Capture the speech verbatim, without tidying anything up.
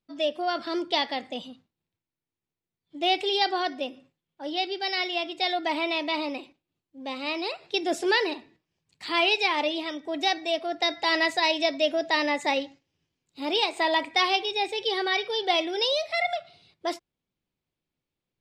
देखो अब हम क्या करते हैं। देख लिया बहुत दिन और ये भी बना लिया कि चलो बहन है बहन है बहन है कि दुश्मन है। खाए जा रही हमको, जब देखो तब तानाशाही, जब देखो तानाशाही। अरे ऐसा लगता है कि जैसे कि हमारी कोई वैल्यू नहीं है घर में। बस